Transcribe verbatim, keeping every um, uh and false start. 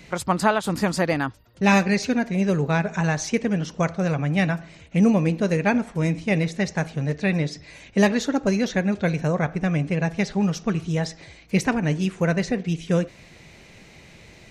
Responsable Asunción Serena. La agresión ha tenido lugar a las siete menos cuarto de la mañana, en un momento de gran afluencia en esta estación de trenes. El agresor ha podido ser neutralizado rápidamente gracias a unos policías que estaban allí fuera de servicio.